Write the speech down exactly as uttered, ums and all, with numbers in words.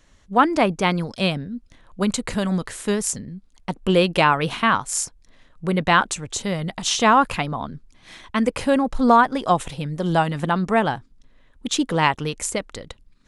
One day Daniel M. went to Colonel Macpherson at Blairgowrie House. When about to return, a shower came on, and the Colonel politely offered him the loan of an umbrella, which he gladly accepted.